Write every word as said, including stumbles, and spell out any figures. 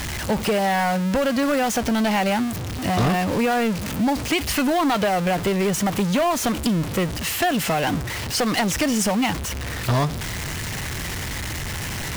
Och eh, både du och jag har sett den under helgen. Eh, mm. Och jag är måttligt förvånad över att det är som att det är jag som inte föll för den. Som älskade säsong ett. Ja.